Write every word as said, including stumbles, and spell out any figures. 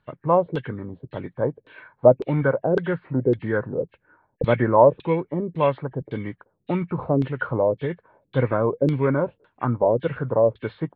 'n plaaslike munisipaliteit wat onder erge vloede deurloop, wat die laerskool en plaaslike kliniek ontoeganklik gelaat het, terwyl inwoners aan watergedraagde siektes